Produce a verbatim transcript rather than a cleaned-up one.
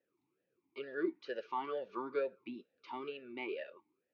En route to the final Virgo beat Tony Mayo.